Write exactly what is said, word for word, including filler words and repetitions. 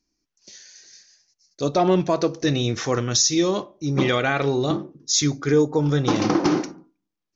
Tothom en pot obtenir informació i millorar-la si ho creu convenient.